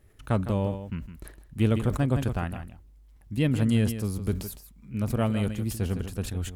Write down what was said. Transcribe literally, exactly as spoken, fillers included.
do hmm, wielokrotnego czytania. Wiem, że nie jest to zbyt naturalne i oczywiste, żeby czytać jakąś